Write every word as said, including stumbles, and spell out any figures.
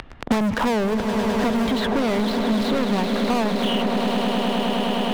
When cold, cut into squares and serve like fudge.